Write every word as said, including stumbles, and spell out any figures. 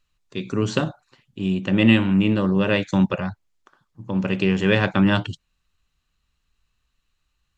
que cruza y también es un lindo lugar ahí como para, como para que lo lleves a caminar a tus